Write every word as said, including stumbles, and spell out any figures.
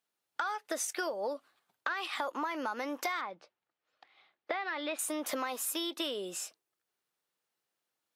After school, I help my mum and dad. Then I listen to my C Ds.